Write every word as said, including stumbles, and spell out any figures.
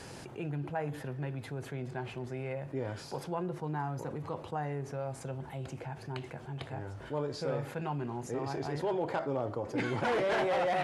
England played sort of maybe two or three internationals a year. Yes. What's wonderful now is that we've got players who are sort of on eighty caps, ninety caps, one hundred caps. Yeah. Well, it's so uh, phenomenal. So it's, I, it's, it's I, one more cap than I've got anyway. yeah, yeah,